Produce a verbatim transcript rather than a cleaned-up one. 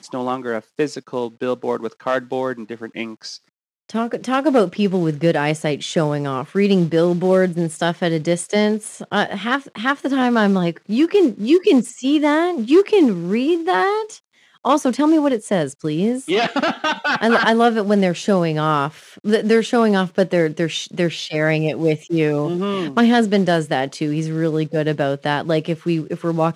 It's no longer a physical billboard with cardboard and different inks. Talk talk about people with good eyesight showing off, reading billboards and stuff at a distance. Uh, half half the time I'm like, you can you can see that? You can read that? Also, tell me what it says, please. Yeah. I, I love it when they're showing off. They're showing off, but they're they're they're sharing it with you. Mm-hmm. My husband does that too. He's really good about that. Like if we if we're walking